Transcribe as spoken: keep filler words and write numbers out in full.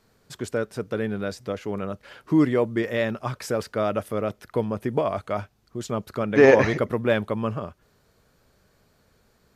Jag skulle sätta in i den här situationen att hur jobbig är en axelskada för att komma tillbaka? Hur snabbt kan det, det... gå? Vilka problem kan man ha?